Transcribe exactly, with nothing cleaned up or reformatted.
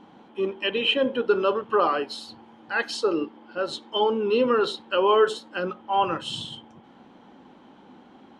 In addition to the Nobel Prize, Axel has won numerous awards and honors.